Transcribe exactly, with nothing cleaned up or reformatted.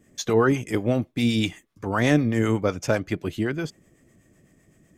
story. It won't be brand new by the time people hear this.